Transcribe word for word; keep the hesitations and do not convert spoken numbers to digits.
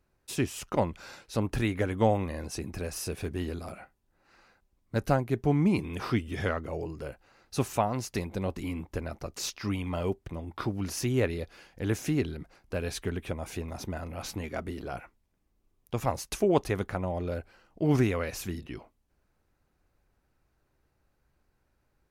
syskon som triggar igång ens intresse för bilar. Med tanke på min skyhöga ålder så fanns det inte något internet att streama upp någon cool serie eller film där det skulle kunna finnas med några snygga bilar. Då fanns två tv-kanaler och V H S-video.